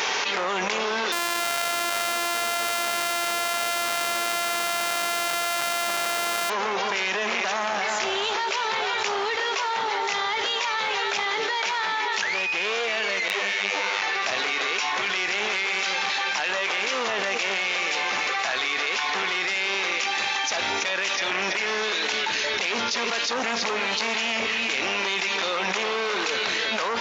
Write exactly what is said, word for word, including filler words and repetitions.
ചുമച്ചൊരു പുഞ്ചിരി എന്നിടിക്കൊണ്ടിൽ